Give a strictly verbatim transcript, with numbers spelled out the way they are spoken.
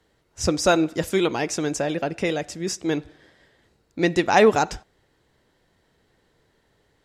som sådan, jeg føler mig ikke som en særlig radikal aktivist, men, men det var jo ret